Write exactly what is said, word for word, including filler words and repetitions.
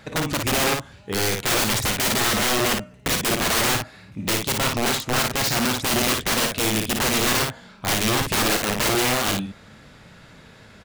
condicionado eh, con la estrategia de preparada de equipos más fuertes a más niveles para que el equipo llegara al inicio de la campaña al